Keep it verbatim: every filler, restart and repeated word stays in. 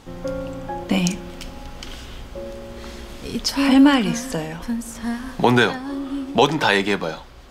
네. 할 말 있어요. 뭔데요? 뭐든 다 얘기해봐요.